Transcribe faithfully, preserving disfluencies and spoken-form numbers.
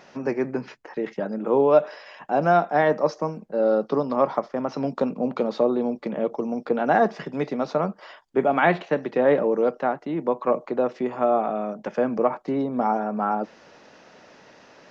جامدة جدا في التاريخ، يعني اللي هو انا قاعد اصلا آه، طول النهار حرفيا، مثلا ممكن ممكن اصلي، ممكن اكل، ممكن انا قاعد في خدمتي مثلا، بيبقى معايا الكتاب بتاعي او الرواية بتاعتي بقرأ كده فيها، آه، انت فاهم، براحتي، مع مع